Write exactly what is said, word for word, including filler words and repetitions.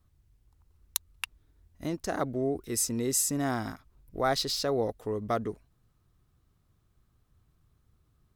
Ntaaboo esinasini a wɔahyehyɛ wɔ koroba do.